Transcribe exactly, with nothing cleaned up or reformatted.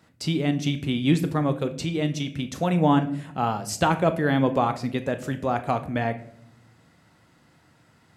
T N G P. Use the promo code T N G P twenty-one. Uh, stock up your ammo box and get that free Blackhawk mag.